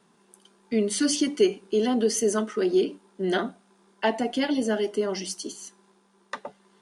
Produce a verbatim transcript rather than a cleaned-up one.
Une société et l'un de ses employés, Nain, attaquèrent les arrêtés en justice.